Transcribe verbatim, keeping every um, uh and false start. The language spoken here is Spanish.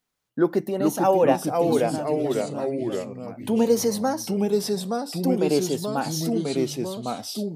Lo que tienes ahora, ahora, ahora, ahora. ¿Tú mereces más? Tú mereces más. Tú mereces más. Tú mereces más.